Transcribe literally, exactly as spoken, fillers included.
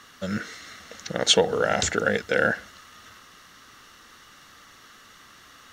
And that's what we're after right there.